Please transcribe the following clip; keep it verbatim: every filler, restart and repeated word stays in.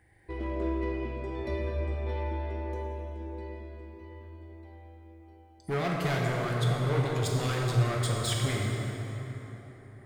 Your AutoCAD drawings are more than just lines and arcs on a screen.